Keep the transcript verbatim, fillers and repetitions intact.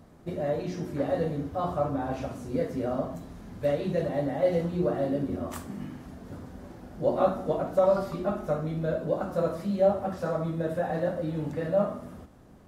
أعيش في عالم آخر مع شخصيتها بعيدا عن عالمي وعالمها، وأثرت في أكثر مما وأثرت فيها أكثر مما فعل أي كان